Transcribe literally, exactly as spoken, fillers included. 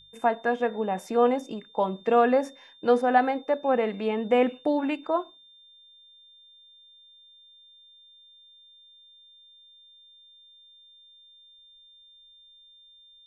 faltas regulaciones y controles, no solamente por el bien del público,